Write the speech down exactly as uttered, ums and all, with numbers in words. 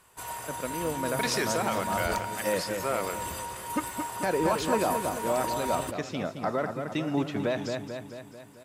É, pra mim o melhor. Precisava, cara. É, precisava. Cara, eu acho legal. Eu acho legal. Porque assim, ó, agora que tem um multiverso.